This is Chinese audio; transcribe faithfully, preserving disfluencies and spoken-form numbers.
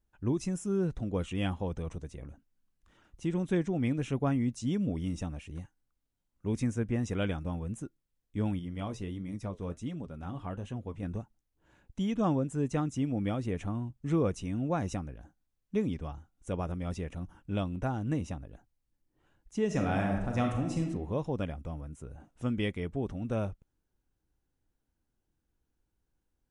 卢钦斯通过实验后得出的结论，其中最著名的是关于吉姆印象的实验。卢钦斯编写了两段文字，用以描写一名叫做吉姆的男孩的生活片段。第一段文字将吉姆描写成热情外向的人，另一段则把他描写成冷淡内向的人。接下来他将重新组合后的两段文字分别给不同的